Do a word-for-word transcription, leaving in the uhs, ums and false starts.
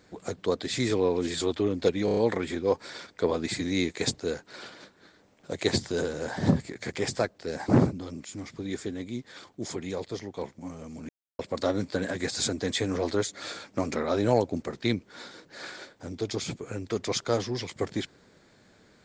ha actuat així. A la legislatura anterior el regidor que va decidir aquesta, aquesta, que aquest acte doncs, no es podia fer aquí, oferir altres locals municipals. Per tant, aquesta sentència a nosaltres no ens agrada i no la compartim. En tots els, en tots els casos, els partits